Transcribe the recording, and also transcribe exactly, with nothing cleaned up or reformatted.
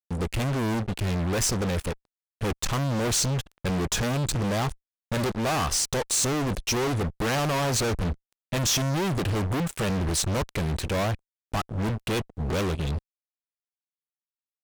The kangaroo became less of an effort. Her tongue moistened and returned to the mouth, and at last Dot saw with joy the brown eyes open, and she knew that her good friend was not going to die, but would get well again.